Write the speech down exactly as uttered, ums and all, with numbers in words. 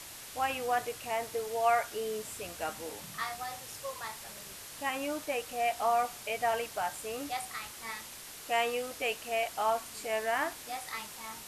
Why you want to come to work in Singapore? I want to support my family. Can you take care of elderly person? Yes, I can. Can you take care of children? Yes, I can.